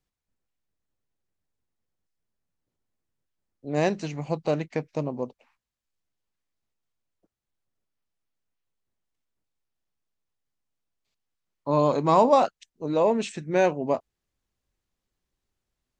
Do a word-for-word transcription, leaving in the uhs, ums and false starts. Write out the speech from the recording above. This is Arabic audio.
ما انتش بحط عليك كابتنة برضه. اه، ما هو اللي هو مش في دماغه بقى.